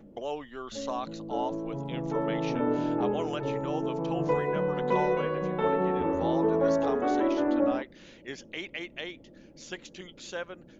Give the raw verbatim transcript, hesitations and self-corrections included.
blow your socks off with information. I want to let you know the toll-free number to call in if you want to get involved in this conversation tonight is eight eight eight, six two seven,